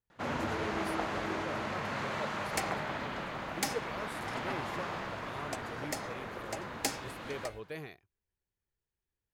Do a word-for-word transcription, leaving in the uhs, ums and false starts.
Display پر ہوتے ہیں۔